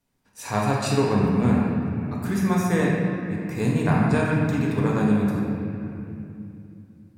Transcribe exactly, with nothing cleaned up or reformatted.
사사칠오 번님은 크리스마스에 괜히 남자들끼리 돌아다니면 더